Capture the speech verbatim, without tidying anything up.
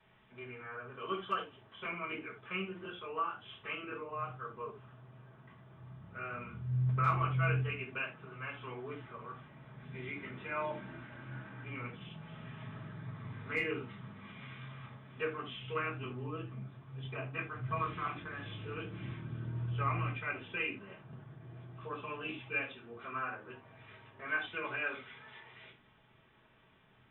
getting out of it. It looks like someone either painted this a lot, stained it a lot, or both. Um, but I'm going to try to take it back to the natural wood color. As you can tell, you know, it's made of different slabs of wood. It's got different color contrasts to it. So I'm going to try to save that. Of course, all these scratches will come out of it. And I still have